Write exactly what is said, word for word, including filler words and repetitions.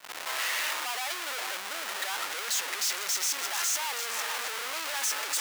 Para ir en busca de eso que se necesita, salen hormigas